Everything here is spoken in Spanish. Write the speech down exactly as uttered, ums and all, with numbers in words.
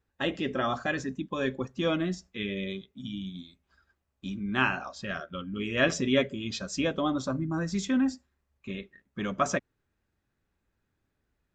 hay que trabajar ese tipo de cuestiones eh, y, y nada, o sea, lo, lo ideal sería que ella siga tomando esas mismas decisiones, que, pero pasa